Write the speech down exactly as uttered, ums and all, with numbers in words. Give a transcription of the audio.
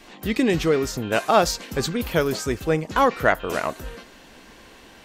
You can enjoy listening to us as we carelessly fling our crap around.